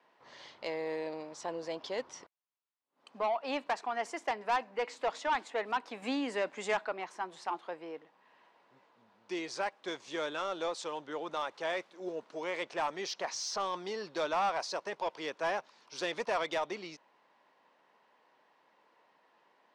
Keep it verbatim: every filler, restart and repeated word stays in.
Euh, ça nous inquiète. Bon, Yves, parce qu'on assiste à une vague d'extorsion actuellement qui vise plusieurs commerçants du centre-ville. Des actes violents, là, selon le bureau d'enquête, où on pourrait réclamer jusqu'à cent mille dollars à certains propriétaires. Je vous invite à regarder les